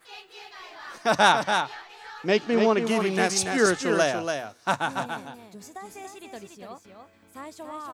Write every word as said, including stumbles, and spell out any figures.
Make me want to give him that spiritual laugh.